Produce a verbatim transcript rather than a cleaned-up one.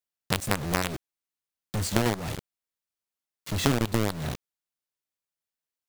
That's not right. Because you're white. You shouldn't be doing that.